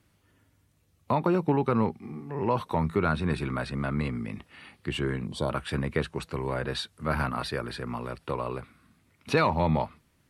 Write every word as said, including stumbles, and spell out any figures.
Onko joku lukenut Lohkon kylän sinisilmäisimmän Mimmin? Kysyin saadakseni keskustelua edes vähän asiallisemmalle tolalle. Se on homo,